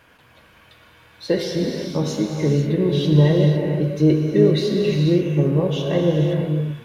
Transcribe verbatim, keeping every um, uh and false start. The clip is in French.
Ceux-ci, ainsi que les demi-finales, étaient eux aussi joués en manches aller-retour.